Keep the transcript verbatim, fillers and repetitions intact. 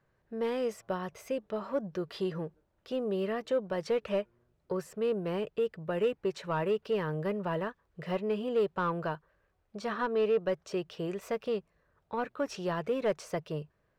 मैं इस बात से बहुत दुखी हूँ कि मेरा जो बजट है, उसमें मैं एक बड़े पिछवाड़े के आँगन वाला घर नहीं ले पाऊँगा, जहाँ मेरे बच्चे खेल सकें और कुछ यादें रच सकें।